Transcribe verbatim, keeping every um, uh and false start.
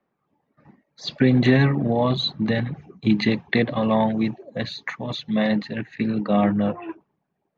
Springer was then ejected along with Astros manager Phil Garner.